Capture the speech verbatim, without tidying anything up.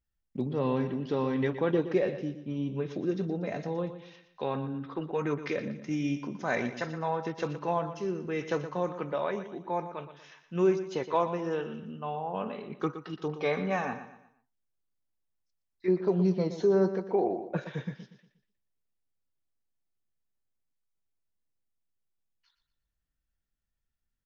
Đúng rồi, đúng rồi, nếu có điều kiện thì thì mới phụ giúp cho bố mẹ thôi, còn không có điều kiện thì cũng phải chăm lo cho chồng con chứ. Bây giờ chồng con còn đói, phụ con còn nuôi trẻ con bây giờ nó lại cực kỳ tốn kém nha, chứ không như ngày xưa các cụ.